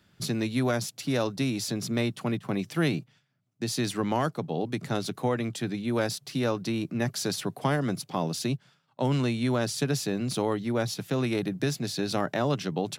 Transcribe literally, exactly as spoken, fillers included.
in the U S T L D since May twenty twenty-three. This is remarkable because, according to the U S T L D Nexus Requirements Policy, only U S citizens or U S affiliated businesses are eligible to